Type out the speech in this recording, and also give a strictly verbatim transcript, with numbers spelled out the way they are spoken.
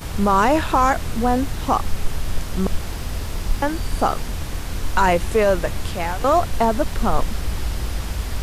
My heart went pop, and thump. I filled the kettle at the pump.